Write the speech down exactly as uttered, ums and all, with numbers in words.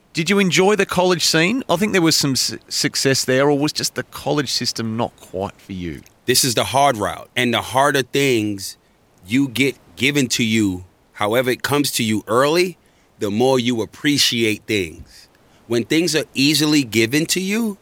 Did you enjoy the college scene? I think there was some su- success there, or was just the college system not quite for you? This is the hard route, and the harder things you get given to you, however it comes to you early, the more you appreciate things. When things are easily given to you,